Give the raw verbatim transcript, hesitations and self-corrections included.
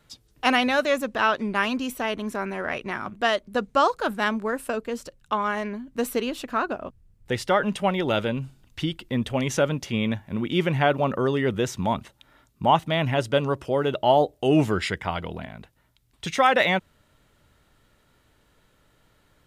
And I know there's about ninety sightings on there right now, but the bulk of them were focused on the city of Chicago. They start in twenty eleven, peak in twenty seventeen, and we even had one earlier this month. Mothman has been reported all over Chicagoland. To try to answer